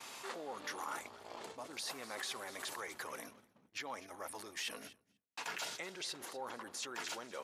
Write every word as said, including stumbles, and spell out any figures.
or dry. Mother C M X ceramic spray coating. Join the revolution. Andersen four hundred series window.